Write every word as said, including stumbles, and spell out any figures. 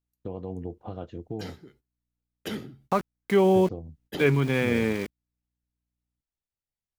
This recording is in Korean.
가 너무 높아가지고 학교 그래서 때문에